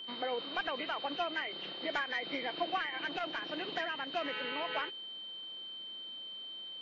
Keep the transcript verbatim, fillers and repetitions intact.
Bắt đầu, bắt đầu đi vào quán cơm này, địa bàn này thì là không có ai ăn cơm cả, có những tay ra bán cơm thì nó quán